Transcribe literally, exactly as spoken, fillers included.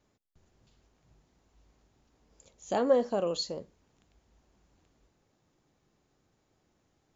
самое хорошее